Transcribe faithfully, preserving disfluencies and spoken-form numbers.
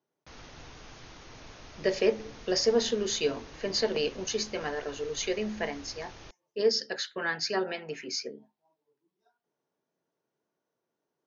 De fet, la seva solució fent servir un sistema de resolució d'inferència és exponencialment difícil.